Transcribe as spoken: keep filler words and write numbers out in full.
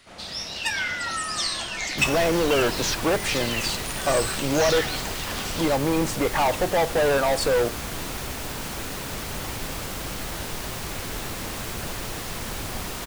granular descriptions of what it you know means to be a college football player, and also